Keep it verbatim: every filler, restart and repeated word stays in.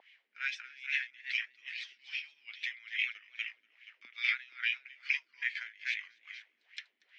Resta niente il suo ultimo libro, parlare in pubblico e carissimo.